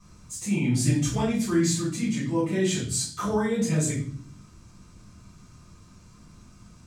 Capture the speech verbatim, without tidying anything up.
teams in twenty-three strategic locations. Corient has a